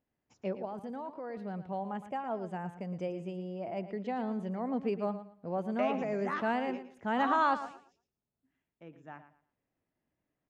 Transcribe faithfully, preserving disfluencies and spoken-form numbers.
It wasn't awkward when Paul Mescal was asking Daisy Edgar Jones and normal people. It wasn't awkward. Exactly. It was kind of kind of hot. Exactly.